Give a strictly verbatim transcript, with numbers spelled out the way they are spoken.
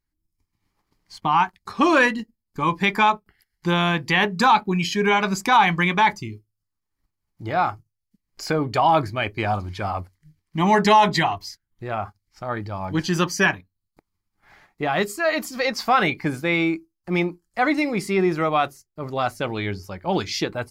Spot could go pick up the dead duck when you shoot it out of the sky and bring it back to you. Yeah. So dogs might be out of a job. No more dog jobs. Yeah. Sorry, dogs. Which is upsetting. Yeah, it's it's it's funny because they, I mean, everything we see of these robots over the last several years is like, holy shit, that's